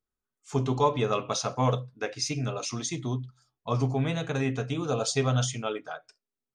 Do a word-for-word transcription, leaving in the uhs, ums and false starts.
Fotocòpia del passaport de qui signa la sol·licitud o document acreditatiu de la seva nacionalitat.